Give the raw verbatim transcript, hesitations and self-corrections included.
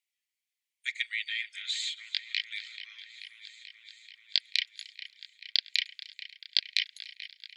I can rename this. I believe it will.